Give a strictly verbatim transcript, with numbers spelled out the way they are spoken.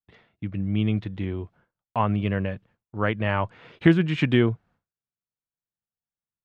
you've been meaning to do on the internet right now. Here's what you should do.